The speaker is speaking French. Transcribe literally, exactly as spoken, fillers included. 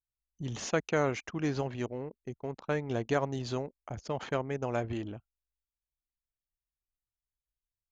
Ils saccagent tous les environs et contraignent la garnison à s'enfermer dans la ville.